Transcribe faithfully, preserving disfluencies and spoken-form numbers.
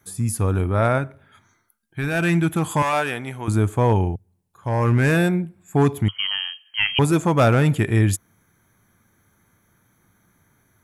سی سال بعد پدر این دوتا خواهر یعنی حذیفه و کارمن فوت میکنه. حذیفه برای اینکه ارث